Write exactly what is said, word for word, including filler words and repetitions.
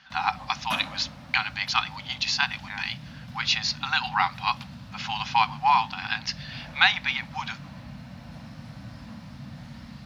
Uh, I thought it was going to be exactly what you just said it would be, which is a little ramp up before the fight with Wilder, and maybe it would have